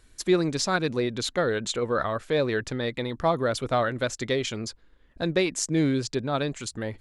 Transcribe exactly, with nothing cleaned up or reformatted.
feeling decidedly discouraged over our failure to make any progress with our investigations, and Bates' news did not interest me.